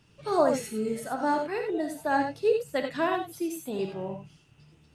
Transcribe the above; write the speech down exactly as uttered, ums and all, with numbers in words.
Policies of our Prime Minister keeps the currency stable.